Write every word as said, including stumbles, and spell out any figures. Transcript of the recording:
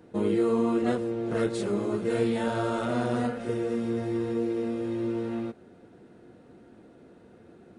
यो न प्रचोदयात्।